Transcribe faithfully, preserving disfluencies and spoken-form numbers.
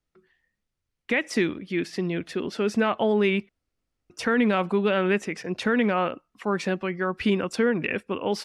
get to use the new tool. So it's not only turning off Google Analytics and turning on, for example, European alternative, but also